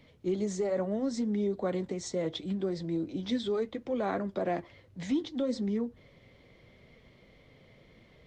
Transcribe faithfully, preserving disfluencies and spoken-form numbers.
Eles eram onze mil e quarenta e sete em dois mil e dezoito e pularam para vinte e dois mil